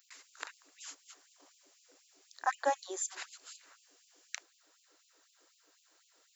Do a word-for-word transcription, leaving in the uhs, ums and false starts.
организм